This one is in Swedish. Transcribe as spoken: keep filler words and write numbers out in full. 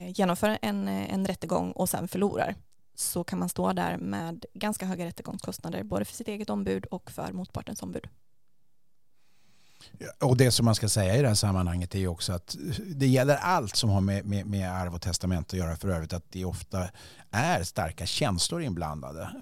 genomför en, en rättegång och sen förlorar, så kan man stå där med ganska höga rättegångskostnader både för sitt eget ombud och för motpartens ombud. Och det som man ska säga i det här sammanhanget är ju också att det gäller allt som har med, med, med arv och testament att göra för övrigt, att det ofta är starka känslor inblandade.